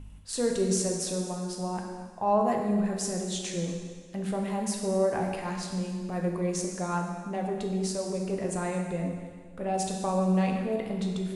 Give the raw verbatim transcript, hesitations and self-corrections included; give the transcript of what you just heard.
Certes, said Sir Launcelot, all that you have said is true, and from henceforward I cast me, by the grace of God, never to be so wicked as I have been, but as to follow knighthood and to do